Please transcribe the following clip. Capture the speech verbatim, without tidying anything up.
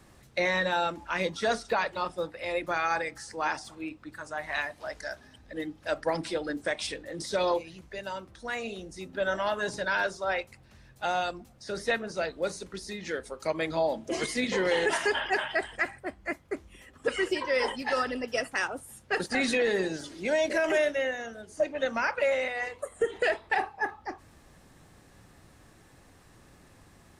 And um, I had just gotten off of antibiotics last week because I had like a, an, a bronchial infection. And so he'd been on planes, he'd been on all this. And I was like, um, so Seven's like, what's the procedure for coming home? The procedure is... The procedure is you going in the guest house. The procedure is you ain't coming and sleeping in my bed.